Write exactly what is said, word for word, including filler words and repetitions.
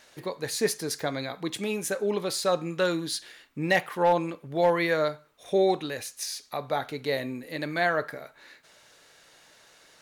We've got their sisters coming up, which means that all of a sudden those Necron warrior horde lists are back again in America.